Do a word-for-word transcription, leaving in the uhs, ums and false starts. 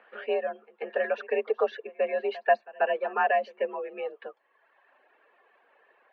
surgieron entre los críticos y periodistas para llamar a este movimiento.